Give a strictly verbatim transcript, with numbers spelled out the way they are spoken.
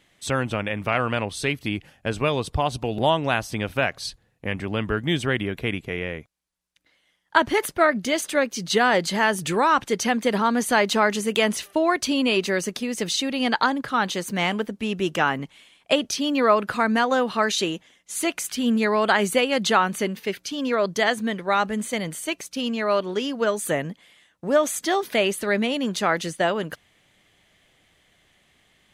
concerns on environmental safety as well as possible long-lasting effects. Andrew Lindberg, News Radio K D K A. A Pittsburgh district judge has dropped attempted homicide charges against four teenagers accused of shooting an unconscious man with a B B gun. eighteen-year-old Carmelo Harshey, sixteen-year-old Isaiah Johnson, fifteen-year-old Desmond Robinson, and sixteen-year-old Lee Wilson will still face the remaining charges, though, including